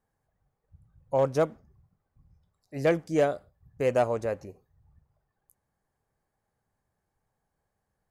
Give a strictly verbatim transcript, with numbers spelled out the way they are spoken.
और जब लड़कियां पैदा हो जाती